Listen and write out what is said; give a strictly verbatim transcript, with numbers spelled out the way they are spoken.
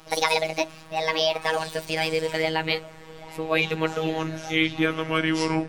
எல்லாமே எடுத்தாலும் one fifty தான் இது இருக்கிறது எல்லாமே. ஸோ இது மட்டும் ஒன் எயிட்டி அந்த மாதிரி வரும்.